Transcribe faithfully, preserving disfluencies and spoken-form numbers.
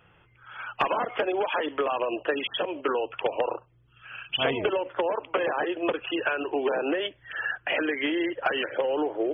abaartani waxay bilaabantay shan bilood ka hor shan bilood ka hor bay ahayd markii aan ogaanay xilligii ay xooluhu